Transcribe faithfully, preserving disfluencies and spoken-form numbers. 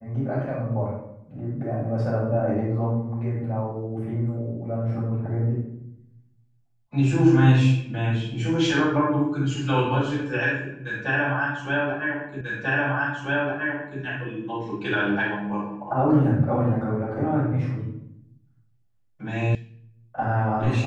نجيب أكلة من بره. نجيب يعني مثلا بقى إيه نظام جبنة وفينو ولانشون والحاجات دي. نشوف، ماشي ماشي، نشوف الشباب برضو، ممكن نشوف لو البادجت عرفت تعلى معانا شوية ولا حاجة، ممكن تعلى معانا شوية ولا حاجة ممكن نعمل نطلب كده ولا حاجة من بره مع بعض. أقول لك أقول لك أقول لك إيه رأيك نشوي؟ ماشي. أنا بص، ماشي.